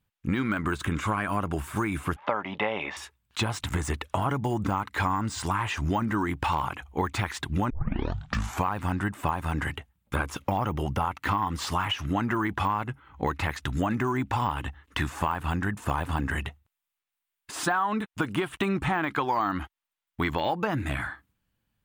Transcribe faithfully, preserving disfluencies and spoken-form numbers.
New members can try Audible free for thirty days. Just visit audible.com slash WonderyPod or text one five hundred five hundred. That's audible.com slash WonderyPod or text WonderyPod to five hundred five hundred. Sound the gifting panic alarm. We've all been there.